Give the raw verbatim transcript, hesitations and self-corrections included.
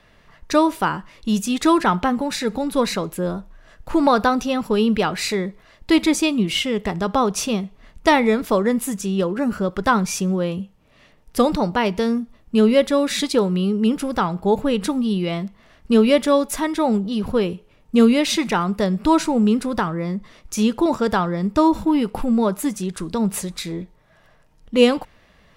州法以及州长办公室工作守则。库莫当天回应表示，对这些女士感到抱歉，但仍否认自己有任何不当行为。总统拜登、纽约州十九名民主党国会众议员、纽约州参众议会、纽约市长等多数民主党人及共和党人都呼吁库莫自己主动辞职。连